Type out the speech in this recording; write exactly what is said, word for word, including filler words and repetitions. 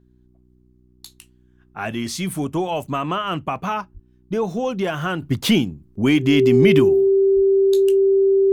I dey see photo of mama and papa dey hold their hand pikin wey dey the middle.